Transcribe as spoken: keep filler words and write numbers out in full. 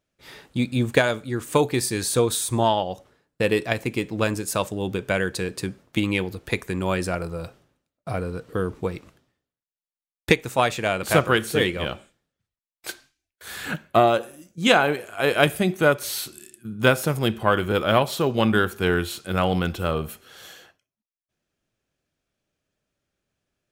you you've got your focus is so small that it I think it lends itself a little bit better to to being able to pick the noise out of the out of the or wait pick the fly shit out of the pepper. Separate. There you go. Yeah. Uh, yeah, I, I think that's that's definitely part of it. I also wonder if there's an element of